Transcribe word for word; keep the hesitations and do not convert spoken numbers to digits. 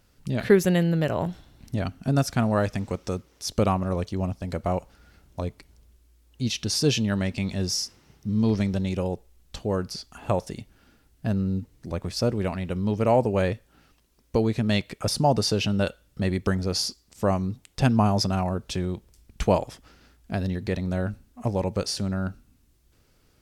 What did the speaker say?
yeah. cruising in the middle. Yeah. And that's kind of where I think with the speedometer, like you want to think about like each decision you're making is moving the needle towards healthy. And like we said, we don't need to move it all the way, but we can make a small decision that maybe brings us from ten miles an hour to twelve. And then you're getting there a little bit sooner